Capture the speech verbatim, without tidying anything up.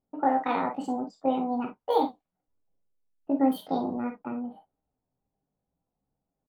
ところから私も聞くようになって、すごい好きになったんです。